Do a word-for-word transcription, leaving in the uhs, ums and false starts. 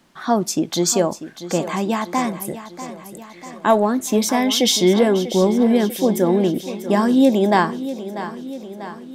好奇之秀给他压担子。而王岐山是时任国务院副总理姚依林的